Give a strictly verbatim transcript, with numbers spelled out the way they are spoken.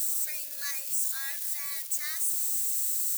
Ring lights are fantastic.